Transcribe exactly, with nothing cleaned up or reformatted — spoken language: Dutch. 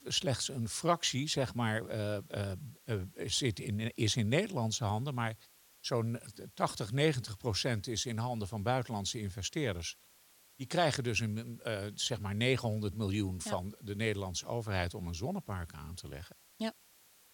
slechts een fractie, zeg maar, uh, uh, uh, zit in, is in Nederlandse handen. Maar zo'n tachtig, negentig procent is in handen van buitenlandse investeerders. Die krijgen dus een, uh, zeg maar negenhonderd miljoen ja. van de Nederlandse overheid om een zonnepark aan te leggen. Ja.